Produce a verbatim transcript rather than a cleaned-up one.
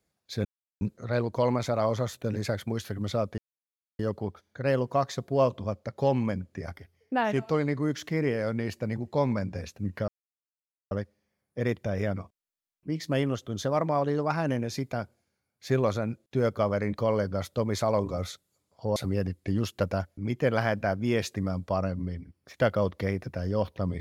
sen reilu kolmesataa osastojen lisäksi muistakin me saatiin joku reilu kaksi ja puoli tuhatta kommenttiakin. Näin. Sitten tuli niinku yksi kirje jo niistä niinku kommenteista, mikä oli erittäin hieno. Miksi mä innostuin? Se varmaan oli jo vähän ennen sitä silloisen työkaverin kollegan Tomi Salon kanssa mietittiin just tätä, miten lähdetään viestimään paremmin. Sitä kautta kehitetään johtamista.